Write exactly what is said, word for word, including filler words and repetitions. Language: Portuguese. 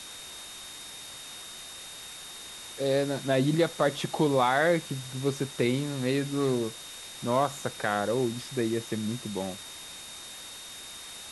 É, na, na ilha particular que você tem no meio do. Nossa, cara, oh, isso daí ia ser muito bom.